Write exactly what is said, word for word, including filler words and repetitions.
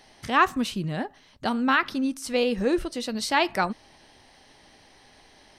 graafmachine, dan maak je niet twee heuveltjes aan de zijkant.